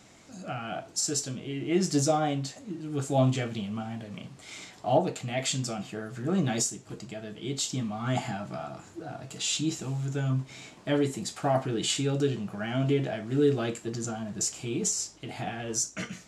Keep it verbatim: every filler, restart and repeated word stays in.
uh, system, it is designed with longevity in mind. I mean, all the connections on here are really nicely put together. The H D M I have a, uh, like a sheath over them. Everything's properly shielded and grounded. I really like the design of this case. It has